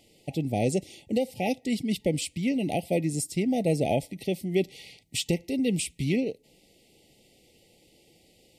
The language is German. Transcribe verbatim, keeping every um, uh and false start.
Art und Weise. Und da fragte ich mich beim Spielen, und auch weil dieses Thema da so aufgegriffen wird, steckt in dem Spiel